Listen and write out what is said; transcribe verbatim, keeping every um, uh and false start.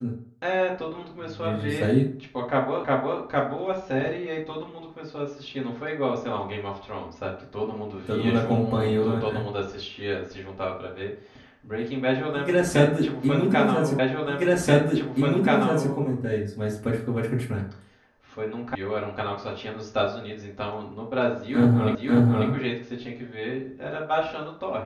É, todo mundo começou a De, disso ver. aí? Tipo, acabou, acabou, acabou a série e aí todo mundo começou a assistir. Não foi igual, sei lá, um Game of Thrones, sabe? Que todo mundo Todo via mundo junto, acompanhou, todo né? mundo assistia, se juntava pra ver. Breaking Bad eu lembro porque, Engraçado, tipo, e foi no muito engraçado canal. você, Bad eu lembro porque, engraçado, tipo, e foi no muito engraçado você canal. comentar isso, mas pode, pode continuar. Foi num canal, era um canal que só tinha nos Estados Unidos, então no Brasil, o Aham, único, o único aham. jeito que você tinha que ver era baixando o torrent.